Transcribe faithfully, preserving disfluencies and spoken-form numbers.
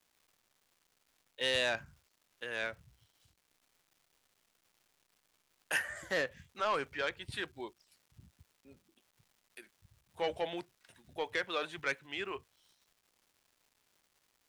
É, é. Não, e o pior é que, tipo, qual, como qualquer episódio de Black Mirror,